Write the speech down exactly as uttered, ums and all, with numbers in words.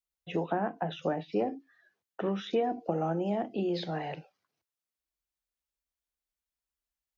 jugar a Suècia, Rússia, Polònia i Israel.